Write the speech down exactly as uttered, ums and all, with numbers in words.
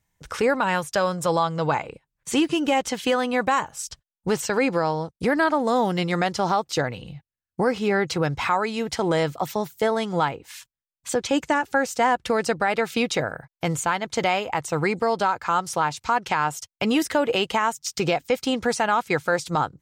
with clear milestones along the way, so you can get to feeling your best. With Cerebral, you're not alone in your mental health journey. We're here to empower you to live a fulfilling life. So take that first step towards a brighter future and sign up today at Cerebral.com slash podcast and use code ACAST to get fifteen percent off your first month.